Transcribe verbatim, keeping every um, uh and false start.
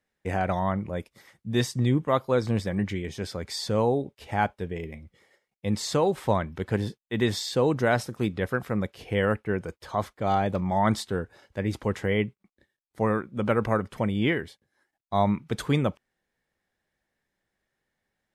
he had on. Like, this new Brock Lesnar's energy is just like so captivating and so fun because it is so drastically different from the character, the tough guy, the monster that he's portrayed for the better part of twenty years. Um, between the